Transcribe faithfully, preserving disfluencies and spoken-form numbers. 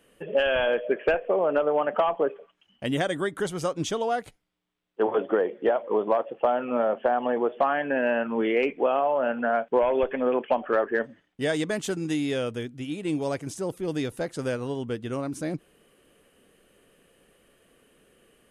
Uh, successful, another one accomplished. And you had a great Christmas out in Chilliwack? It was great. Yep, it was lots of fun. The family was fine, and we ate well, and uh, we're all looking a little plumper out here. Yeah, you mentioned the, uh, the the eating. Well, I can still feel the effects of that a little bit. You know what I'm saying?